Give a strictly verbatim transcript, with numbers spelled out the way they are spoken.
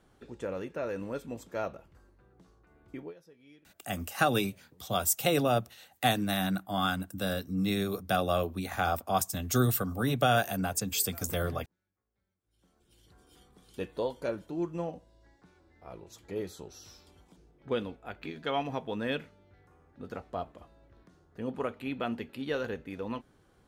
cucharadita de nuez moscada. Y voy a seguir. And Kelly plus Caleb. And then on the new Bella, we have Austin and Drew from Reba. And that's interesting because they're like. Le toca el turno a los quesos. Bueno, aquí que vamos a poner nuestras papas. Tengo por aquí mantequilla derretida. Una...